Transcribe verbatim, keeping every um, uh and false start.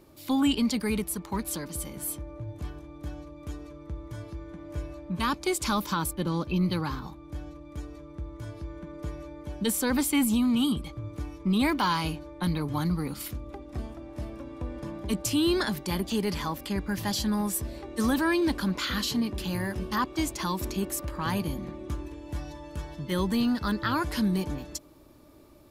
fully integrated support services. Baptist Health Hospital in Doral. The services you need, nearby, under one roof. A team of dedicated healthcare professionals delivering the compassionate care Baptist Health takes pride in. Building on our commitment